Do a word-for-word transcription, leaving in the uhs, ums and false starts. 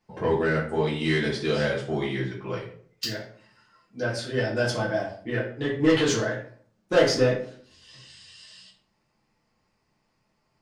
a program for a year that still has four years to play. Yeah, that's yeah, that's my bad. Yeah, Nick, Nick is right. Thanks, Nick.